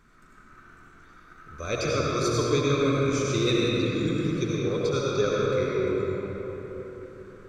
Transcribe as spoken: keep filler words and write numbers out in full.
Weitere Busverbindungen bestehen in die übrigen Orte der Umgebung.